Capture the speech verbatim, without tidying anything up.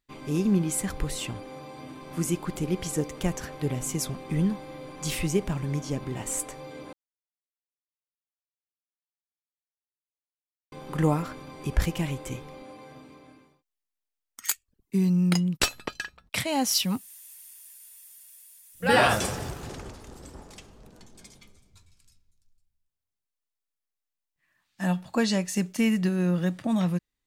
et Émilie Serpotion. Vous écoutez l'épisode quatre de la saison un, diffusé par le média Blast. Gloire et précarité. Une création Blast. Alors pourquoi j'ai accepté de répondre à votre